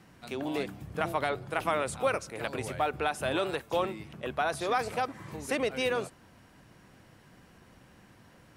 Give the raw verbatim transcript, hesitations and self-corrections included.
que une Trafalgar, Trafalgar Square, que es la principal plaza de Londres, con el Palacio de Buckingham. Se metieron...